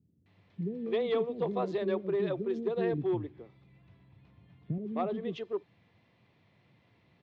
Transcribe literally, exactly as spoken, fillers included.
Nem eu não estou fazendo, é o, pre, é o presidente da República. Para de mentir pro